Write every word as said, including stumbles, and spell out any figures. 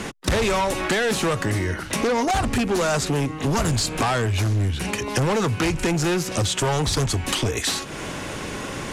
Hey y'all, Darius Rucker here. You know, a lot of people ask me, what inspires your music? And one of the big things is a strong sense of place.